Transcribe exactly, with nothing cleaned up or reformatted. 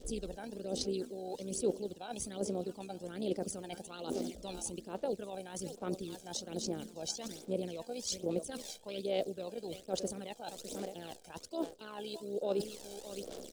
Cilj, dobar dan, dobrodošli u emisiju Klub dva. Mi se nalazimo ovdje u Komban dvorani, ili kako se ona nekad zvala, Dom sindikata. Upravo ovaj naziv pamti naša današnja gošća, Mirjana Joković, glumica, koja je u Beogradu, kao što je sama rekla, kao što je sama rekla, kratko, ali u ovih, u ovih